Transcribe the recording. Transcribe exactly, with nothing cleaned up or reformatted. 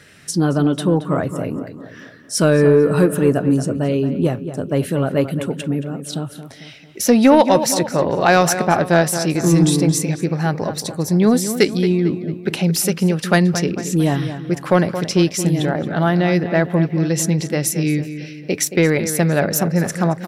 than a talker, I think. So hopefully that means that they, yeah, that they feel like they can talk to me about stuff. So your obstacle, I ask about adversity because it's interesting to see how people handle obstacles, and yours is that you became sick in your twenties yeah. with chronic fatigue syndrome. And I know that there are probably people listening to this who've experienced similar. It's something that's come up